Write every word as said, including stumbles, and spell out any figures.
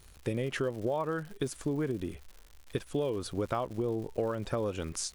The nature of water is fluidity. It flows without will or intelligence.